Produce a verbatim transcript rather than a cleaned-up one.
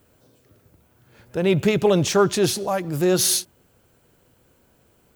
They need people in churches like this